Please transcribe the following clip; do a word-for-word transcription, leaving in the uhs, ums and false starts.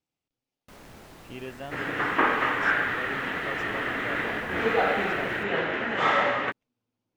پیرزن